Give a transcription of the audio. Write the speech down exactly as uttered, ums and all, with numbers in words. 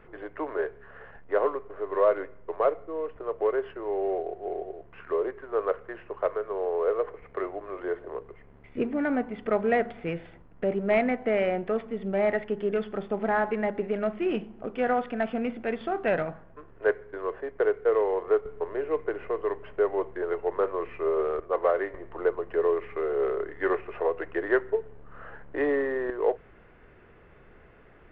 Ζητούμε για όλο τον Φεβρουάριο και τον Μάρτιο, ώστε να μπορέσει ο, ο ψιλορύτης να ανακτήσει το χαμένο έδαφος του προηγούμενου διαστήματος. Σύμφωνα με τις προβλέψεις, περιμένετε εντός της μέρας και κυρίως προς το βράδυ να επιδεινωθεί ο καιρός και να χιονίσει περισσότερο? Να επιδεινωθεί περαιτέρω δεν νομίζω, περισσότερο πιστεύω ότι ενδεχομένως ε, να βαρύνει που λέμε ο καιρός ε, γύρω στο Σαββατοκύριακο ή